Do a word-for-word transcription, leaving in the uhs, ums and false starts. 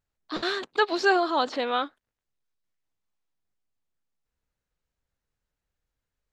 啊，这不是很好钱吗？